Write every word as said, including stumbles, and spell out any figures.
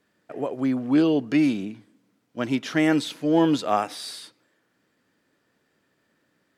what we will be when he transforms us